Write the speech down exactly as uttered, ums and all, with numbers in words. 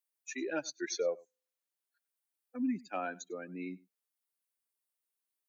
She asked herself, "How many times do I need